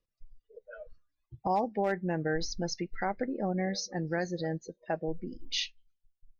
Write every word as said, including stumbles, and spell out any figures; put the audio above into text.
All board members must be property owners and residents of Pebble Beach.